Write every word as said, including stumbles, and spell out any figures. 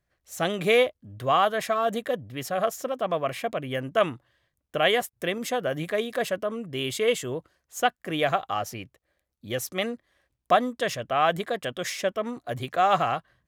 सङ्घे द्वादशाधिकद्विसहस्रतमवर्षपर्यन्तं त्रयस्त्रिंशदधिकैकशतं देशेषु सक्रियः आसीत्, यस्मिन् पञ्चशताधिकचतुश्शतम् अधिकाः